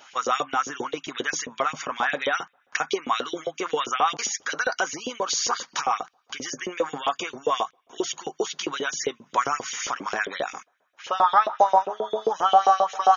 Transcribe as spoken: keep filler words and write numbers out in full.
अजाब नाजिल होने की वजह से बड़ा फरमाया गया ताकि मालूम हो कि वो अजाब इस कदर अजीम और सख्त था कि जिस दिन में वो वाक़े हुआ उसको उसकी वजह से बड़ा फरमाया गया।